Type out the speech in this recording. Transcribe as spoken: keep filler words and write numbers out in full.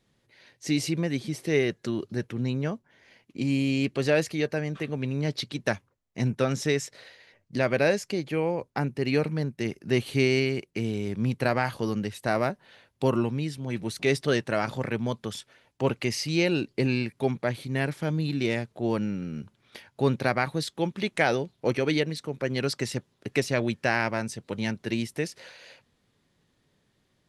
Sí, sí me dijiste tu de tu niño, y pues ya ves que yo también tengo mi niña chiquita. Entonces, la verdad es que yo anteriormente dejé eh, mi trabajo donde estaba por lo mismo y busqué esto de trabajos remotos, porque sí el, el compaginar familia con, con trabajo es complicado, o yo veía a mis compañeros que se, que se agüitaban, se ponían tristes.